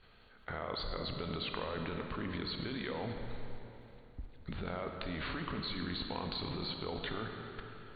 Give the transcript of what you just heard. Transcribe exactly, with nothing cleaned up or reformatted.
As has been described in a previous video, that the frequency response of this filter